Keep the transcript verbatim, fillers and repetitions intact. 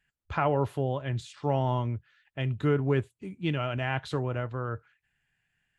powerful and strong and good with, you know, an axe or whatever,